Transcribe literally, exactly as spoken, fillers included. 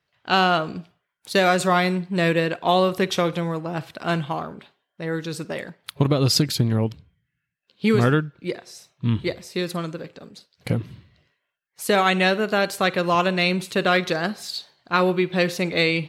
Um, so as Ryan noted, all of the children were left unharmed. They were just there. What about the sixteen-year-old? He was murdered? Yes. Mm. Yes, he was one of the victims. Okay. So I know that that's like a lot of names to digest. I will be posting a